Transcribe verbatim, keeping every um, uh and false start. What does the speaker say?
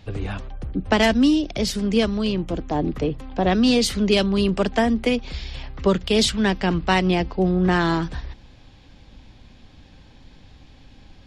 Día. Para mí es un día muy importante. Para mí es un día muy importante porque es una campaña con una